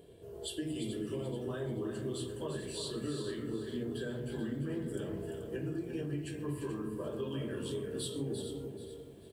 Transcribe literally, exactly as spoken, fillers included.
Speaking the tribal language was punished severely with the intent to remake them into the image preferred by the leaders of the schools.